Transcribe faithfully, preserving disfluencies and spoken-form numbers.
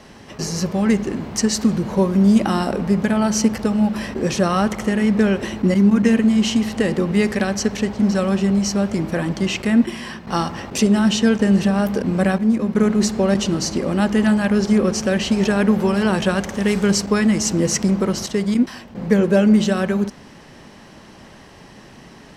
Zvolit cestu duchovní a vybrala si k tomu řád, který byl nejmodernější v té době, krátce předtím založený svatým Františkem, a přinášel ten řád mravní obrodu společnosti. Ona teda na rozdíl od starších řádů volila řád, který byl spojený s městským prostředím, byl velmi žádoucí.